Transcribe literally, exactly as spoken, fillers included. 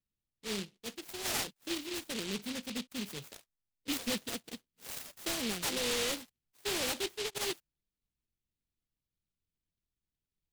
うん、私はチーズイートにめちゃめちゃびっくりしました。そうなんあのー、です。そう、私の場合、